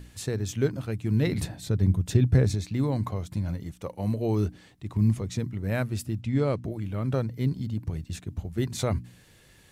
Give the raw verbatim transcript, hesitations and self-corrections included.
Sættes løn regionalt, så den kunne tilpasses leveomkostningerne efter området. Det kunne for eksempel være, hvis det er dyrere at bo i London end i de britiske provinser.